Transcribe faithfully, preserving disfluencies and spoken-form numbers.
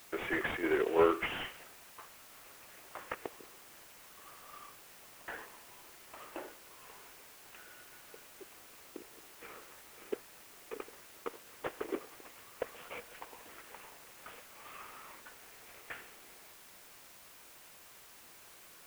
So you can see that it works.